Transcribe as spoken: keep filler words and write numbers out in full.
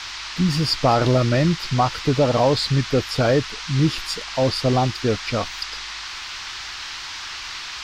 Dieses Parlament machte daraus mit der Zeit nichts außer Landwirtschaft.